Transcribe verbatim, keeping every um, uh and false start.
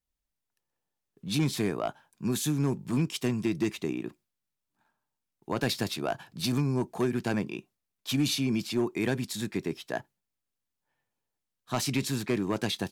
人生は無数の分岐点でできている。私たちは自分を超えるために厳しい道を選び続けてきた。走り続ける私たち